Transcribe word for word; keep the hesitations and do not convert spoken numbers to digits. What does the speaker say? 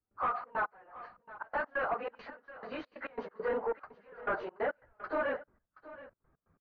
Hotmail, a także objęli trzydzieści pięć budynków wielorodzinnych, w których